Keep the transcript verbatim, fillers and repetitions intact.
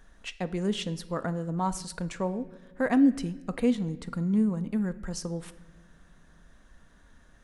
ebullitions were under the master's control, her enmity occasionally took a new and irrepressible form.